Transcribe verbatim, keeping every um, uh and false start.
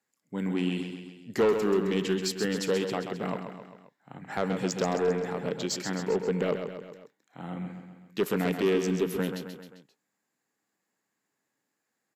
when we go through a major experience, right? He talked about um, having his daughter and how that just kind of opened up um, different ideas and different